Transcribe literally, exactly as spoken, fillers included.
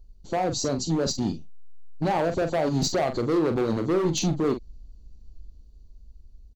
five cents U S D. Now F F I E stock available in a very cheap rate.